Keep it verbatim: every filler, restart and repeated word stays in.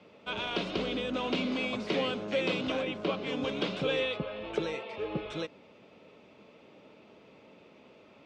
It only means okay. one thing, you ain't fucking with the click. Click, click.